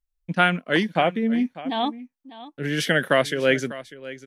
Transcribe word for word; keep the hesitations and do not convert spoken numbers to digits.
time. Are you copying me? No, no. Or are you just gonna cross your legs? Cross your legs.